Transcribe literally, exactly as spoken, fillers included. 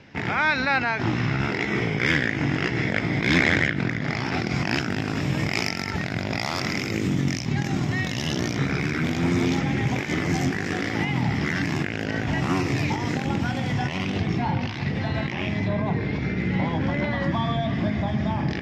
Hala, nag